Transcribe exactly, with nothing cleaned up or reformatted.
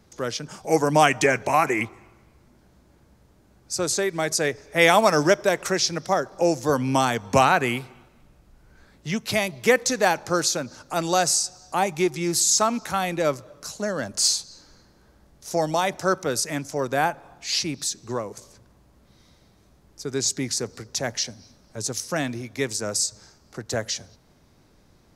expression, over my dead body. So Satan might say, hey, I want to rip that Christian apart over my body. You can't get to that person unless I give you some kind of clearance for my purpose and for that sheep's growth. So this speaks of protection. As a friend, he gives us protection.